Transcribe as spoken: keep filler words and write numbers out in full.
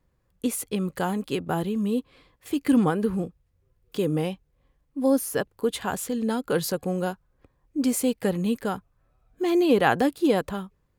اس امکان کے بارے میں فکر مند ہوں کہ میں وہ سب کچھ حاصل نہ کر سکوں گا جسے کرنے کا میں نے ارادہ کیا تھا۔